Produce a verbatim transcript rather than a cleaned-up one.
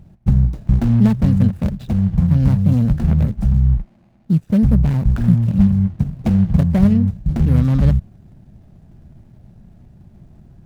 Nothing's in the fridge, and nothing in the cupboards. You think about cooking, but then you remember the